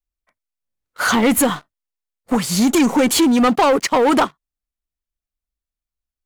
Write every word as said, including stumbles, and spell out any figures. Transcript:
孩子，我一定会替你们报仇的。